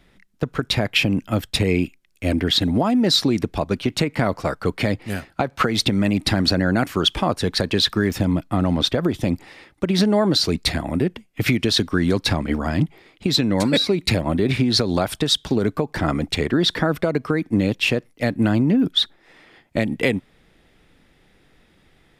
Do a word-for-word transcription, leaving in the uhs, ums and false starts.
the protection of Tay Anderson. Why mislead the public? You take Kyle Clark, okay? Yeah. I've praised him many times on air, not for his politics. I disagree with him on almost everything, but he's enormously talented. If you disagree, you'll tell me, Ryan. He's enormously talented. He's a leftist political commentator. He's carved out a great niche at, at Nine News. And, and